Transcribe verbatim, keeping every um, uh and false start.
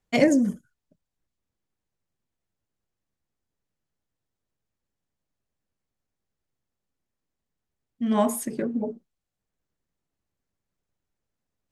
mesmo? Nossa, que horror.